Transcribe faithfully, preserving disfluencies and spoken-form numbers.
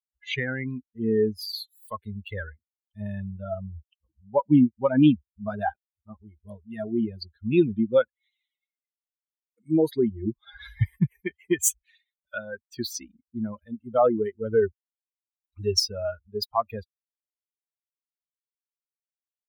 sharing is fucking caring. And um, what we, what I mean by that, not we, well, yeah, we as a community, but mostly you, is uh, to see, you know, and evaluate whether this uh, this podcast